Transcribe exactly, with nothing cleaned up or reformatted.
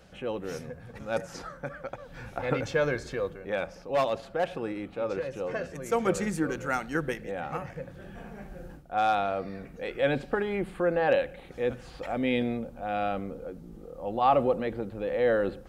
children. That's and each other's children. Yes. Well, especially each other's especially children. It's so much easier children. to drown your baby. Yeah. um, and it's pretty frenetic. It's, I mean, um, a lot of what makes it to the air is